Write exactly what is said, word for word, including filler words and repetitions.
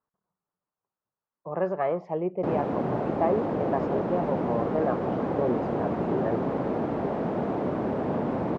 Horrez gain, Zalditeriako kapitain eta Santiagoko ordena jasoko duen izendatu zuten.